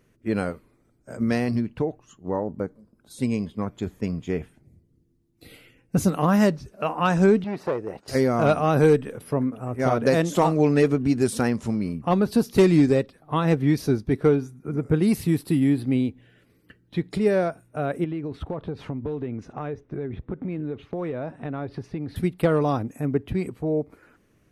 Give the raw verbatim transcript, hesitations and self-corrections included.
you know, a man who talks well, but singing's not your thing, Jeff. Listen, I had, I heard you say that. Yeah. Uh, I heard from outside. Yeah, that and song I, will never be the same for me. I must just tell you that I have uses, because the police used to use me to clear uh, illegal squatters from buildings. I used to, they put me in the foyer, and I used to sing Sweet Caroline. And between for